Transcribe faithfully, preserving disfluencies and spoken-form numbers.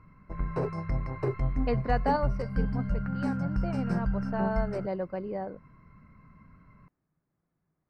El tratado se firmó efectivamente en una posada de la localidad.